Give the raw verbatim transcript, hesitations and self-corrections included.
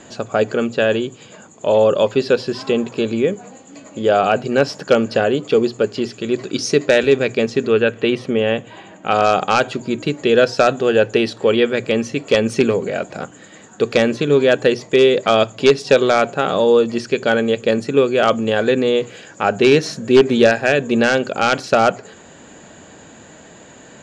सफाई कर्मचारी और ऑफिस असिस्टेंट के लिए या अधीनस्थ कर्मचारी चौबीस पच्चीस के लिए। तो इससे पहले वैकेंसी दो हज़ार तेईस में आए आ, आ चुकी थी तेरह सात दो हज़ार तेईस को, और ये वैकेंसी कैंसिल हो गया था। तो कैंसिल हो गया था, इस पर केस चल रहा था और जिसके कारण यह कैंसिल हो गया। अब न्यायालय ने आदेश दे दिया है दिनांक आठ सात